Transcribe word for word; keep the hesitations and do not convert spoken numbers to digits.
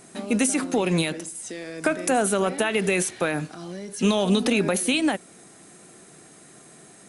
и до сих пор нет. Как-то залатали ДСП. Но внутри бассейна